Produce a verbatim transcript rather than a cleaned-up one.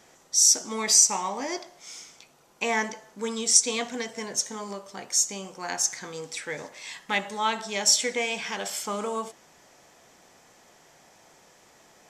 more solid. And when you stamp on it, then it's going to look like stained glass coming through. My blog yesterday had a photo of